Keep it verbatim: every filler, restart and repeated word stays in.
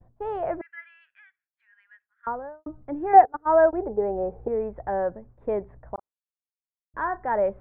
Hey everybody, it's Julie with Mahalo, and here at Mahalo we've been doing a series of kids class. I've got a